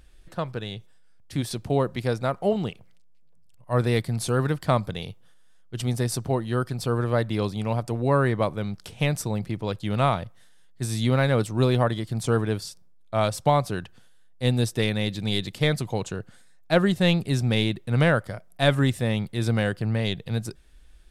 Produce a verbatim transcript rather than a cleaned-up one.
company to support, because not only are they a conservative company, which means they support your conservative ideals, and you don't have to worry about them canceling people like you and I. Because as you and I know, it's really hard to get conservatives uh, sponsored in this day and age, in the age of cancel culture. Everything is made in America. Everything is American made. And it's